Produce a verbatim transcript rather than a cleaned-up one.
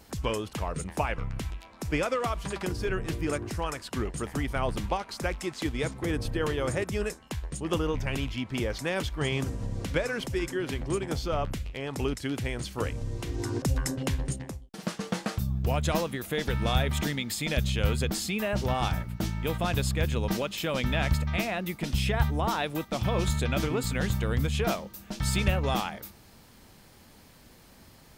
exposed carbon fiber. The other option to consider is the electronics group. For three thousand bucks, that gets you the upgraded stereo head unit with a little tiny G P S nav screen, better speakers including a sub, and Bluetooth hands-free. Watch all of your favorite live streaming C net shows at C net Live. You'll find a schedule of what's showing next, and you can chat live with the hosts and other listeners during the show. C net Live.